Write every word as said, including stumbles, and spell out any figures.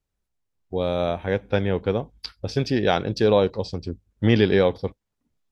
وحاجات تانية وكده. بس انت يعني انت ايه رأيك اصلا؟ انت ميلي لايه اكتر؟